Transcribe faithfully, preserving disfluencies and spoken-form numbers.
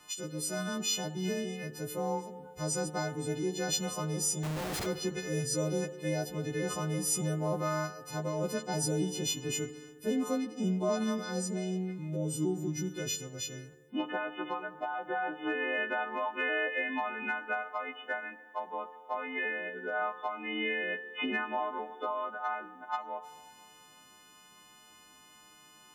به دوستان شبیه این اتفاق پس از برگزاری جشن خانه سینما شد که به احضار هیئت مدیره خانه سینما و تبعات قضایی کشیده شد. فکر می‌کنید این بار هم عزم این موضوع وجود داشته باشه؟ متأسفانه بعد از در واقع اعمال نظرهایی که در انتخابات‌های خانه سینما رخ داد از هوا